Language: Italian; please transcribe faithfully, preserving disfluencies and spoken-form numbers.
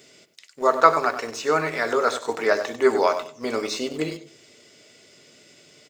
Guardò con attenzione e allora scoprì altri due vuoti, meno visibili.